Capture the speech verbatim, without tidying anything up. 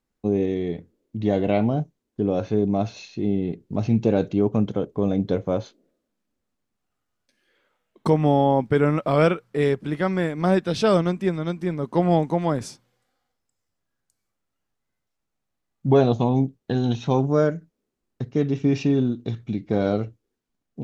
de diagrama que lo hace más, eh, más interactivo contra- con la interfaz. Como, pero no- a ver, eh, explícame más detallado, no entiendo, no entiendo. ¿Cómo, cómo es? Bueno, son el software, es que es difícil explicar